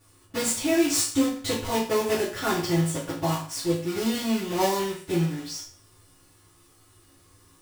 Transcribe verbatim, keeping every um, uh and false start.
Miss Terry stooped to poke over the contents of the box with lean, long fingers.